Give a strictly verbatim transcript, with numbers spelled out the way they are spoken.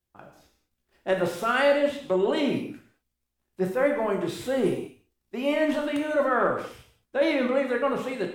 And the scientists believe that they're going to see the ends of the universe. They even believe they're going to see the